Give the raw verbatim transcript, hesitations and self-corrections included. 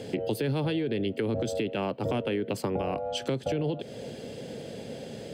個性派俳優で人気を博していた高畑裕太さんが宿泊中のホテル